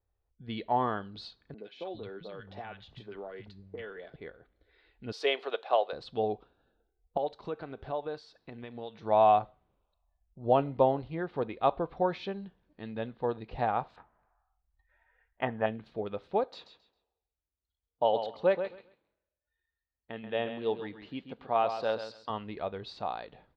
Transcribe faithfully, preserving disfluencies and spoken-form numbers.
the arms and the shoulders are attached to the right area here. And the same for the pelvis. We'll alt-click on the pelvis, and then we'll draw one bone here for the upper portion, and then for the calf, and then for the foot, alt-click, and then we'll repeat the process on the other side.